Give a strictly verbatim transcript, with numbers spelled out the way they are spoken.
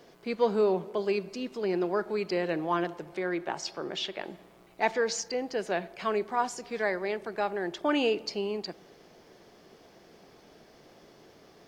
people who believed deeply in the work we did and wanted the very best for Michigan. After a stint as a county prosecutor, I ran for governor in twenty eighteen to